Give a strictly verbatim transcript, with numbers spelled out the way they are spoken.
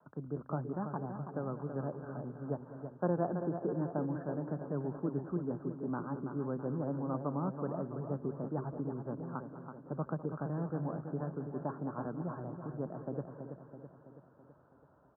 أعتقد بالقاهرة على مستوى وزراء الخارجية قرر أمس استئناف مشاركة وفود سوريا في اجتماعاته وجميع المنظمات والأجهزة التابعة لوزارها. سبقت القرار مؤثرات انفتاح عربي على سوريا الأسد